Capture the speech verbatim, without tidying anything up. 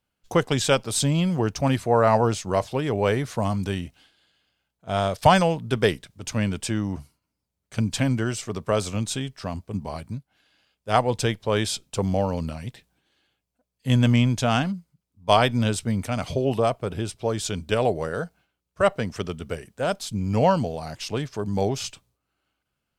quickly set the scene. We're twenty-four hours roughly away from the uh, final debate between the two contenders for the presidency, Trump and Biden. That will take place tomorrow night. In the meantime, Biden has been kind of holed up at his place in Delaware, prepping for the debate. That's normal, actually, for most